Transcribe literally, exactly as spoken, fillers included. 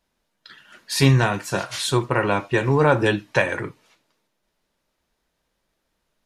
Si innalza sopra la pianura del Teru.